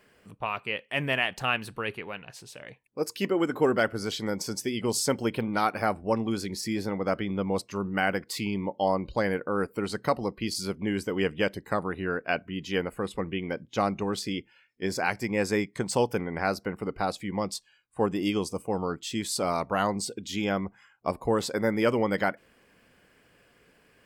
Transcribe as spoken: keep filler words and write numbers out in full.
the pocket, and then at times break it when necessary. Let's keep it with the quarterback position then, since the Eagles simply cannot have one losing season without being the most dramatic team on planet Earth. There's a couple of pieces of news that we have yet to cover here at B G N, the first one being that John Dorsey is acting as a consultant and has been for the past few months for the Eagles, the former Chiefs, uh, Browns G M, of course. And then the other one that got